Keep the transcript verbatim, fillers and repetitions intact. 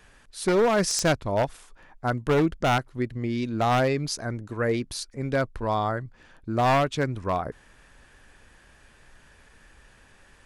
So I set off, and brought back with me limes and grapes in their prime, large and ripe.